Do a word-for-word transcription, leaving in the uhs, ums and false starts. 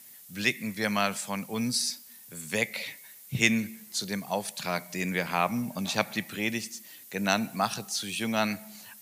blicken wir mal von uns weg hin zu dem Auftrag, den wir haben. Und ich habe die Predigt genannt, mache zu Jüngern